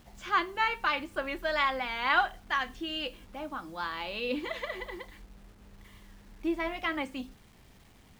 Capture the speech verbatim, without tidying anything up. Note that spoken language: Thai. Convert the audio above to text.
ฉันได้ไปสวิตเซอร์แลนด์แล้วตามที่ได้หวังไว้ ดีใจด้วยกันหน่อยสิ